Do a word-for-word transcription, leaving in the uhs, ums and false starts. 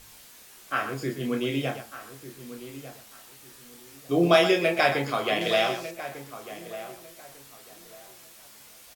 อ่านหนังสือพิมพ์วันนี้หรือยังอ่านหนังสือพิมพ์วันนี้หรือยังรู้ไหมเรื่องนั้นกลายเป็นข่าวใหญ่ไปแล้ว